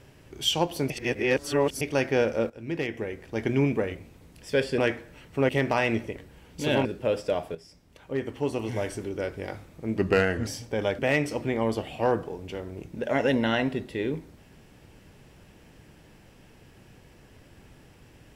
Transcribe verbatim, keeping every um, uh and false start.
shops and it, it sort of take like a, a midday break, like a noon break. Especially like from like can't buy anything. So yeah, from the post office. Oh yeah, the post office likes to do that, yeah. And the banks. They like banks opening hours are horrible in Germany. Aren't they nine to two?